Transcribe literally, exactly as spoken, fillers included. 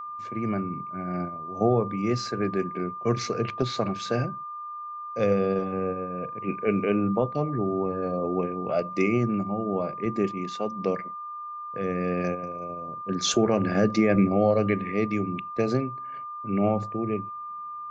فريمان آه، وهو بيسرد القصة القصة نفسها. آه، ال- ال- البطل و- و- وقد إيه إن هو قدر يصدر آه، الصورة الهادية، إن هو راجل هادي ومتزن، إن هو في طول